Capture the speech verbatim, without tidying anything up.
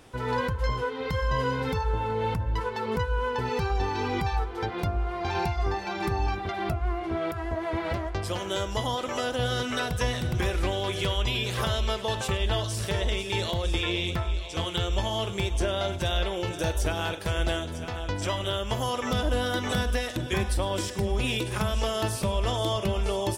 جان مارمره نده به رویانی همه با کلاس خیلی عالی جان مار میدل درون ده ترکنه جان مارمره نده به تاشگویی همه سالا رو